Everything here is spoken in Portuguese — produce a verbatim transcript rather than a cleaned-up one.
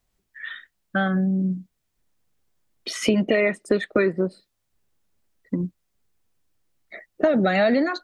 hum, sinta estas coisas. Sim. Tá bem, olha, nós